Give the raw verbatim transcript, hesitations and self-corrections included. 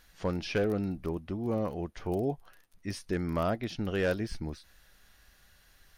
von Sharon Dodua-Otoo ist dem magischen Realismus